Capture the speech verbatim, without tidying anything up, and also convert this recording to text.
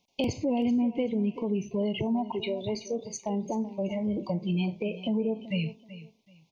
Es probablemente el único obispo de Roma cuyos restos descansan fuera del continente europeo.